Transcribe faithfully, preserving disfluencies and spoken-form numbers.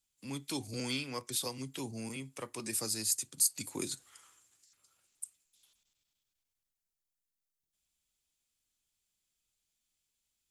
muito ruim, uma pessoa muito ruim pra poder fazer esse tipo de de coisa.